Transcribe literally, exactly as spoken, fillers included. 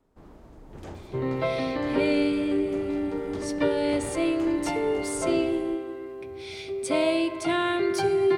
His blessing to seek, take time to